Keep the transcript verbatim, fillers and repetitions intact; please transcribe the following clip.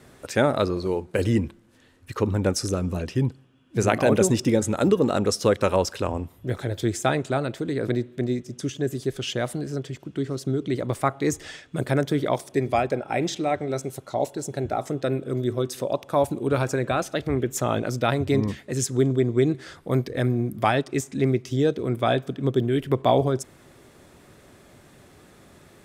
Tja, also so Berlin. Wie kommt man dann zu seinem Wald hin? Wer sagt einem, dass nicht die ganzen anderen einem das Zeug da rausklauen? Ja, kann natürlich sein, klar, natürlich. Also wenn die, wenn die, die Zustände sich hier verschärfen, ist es natürlich gut, durchaus möglich. Aber Fakt ist, man kann natürlich auch den Wald dann einschlagen lassen, verkauft es und kann davon dann irgendwie Holz vor Ort kaufen oder halt seine Gasrechnung bezahlen. Also dahingehend, mhm. es ist Win-Win-Win. Und ähm, Wald ist limitiert und Wald wird immer benötigt über Bauholz.